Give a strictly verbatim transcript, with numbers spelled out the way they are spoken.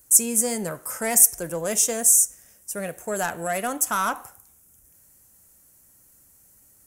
seasoned, they're crisp, they're delicious. So we're going to pour that right on top.